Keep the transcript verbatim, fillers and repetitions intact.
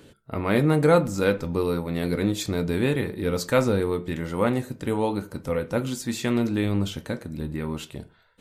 А моей наградой за это было его неограниченное доверие и рассказы о его переживаниях и тревогах, которые так же священны для юноши, как и для девушки.